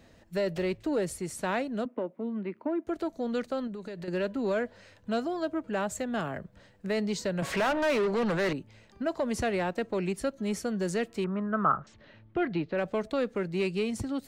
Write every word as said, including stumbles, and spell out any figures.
dhe drejtuesi i saj në popull ndikoi për të kundërtën duke degraduar në dhunë dhe përplasje me armë. Vendi ishte në flar nga jugu në veri. Në komisariate policët nisën dezertimin në mas. Përdit raportoi për djegje institucion